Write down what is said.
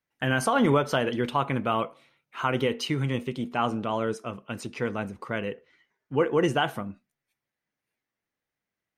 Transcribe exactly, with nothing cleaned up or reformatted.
And I saw on your website that you're talking about how to get two hundred fifty thousand dollars of unsecured lines of credit. What what is that from?